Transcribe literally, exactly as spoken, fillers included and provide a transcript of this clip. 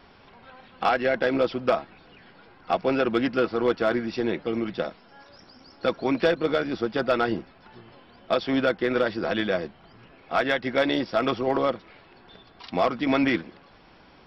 आज या टाइमला सुद्धा आपण जर बघितलं सर्व चारही दिशेने कळमनुरीच्या तर कोणत्याही प्रकारची स्वच्छता नाही, असुविधा केंद्र असे झालेले आहेत। आज या ठिकाणी सांडोस रोडवर मारुती मंदिर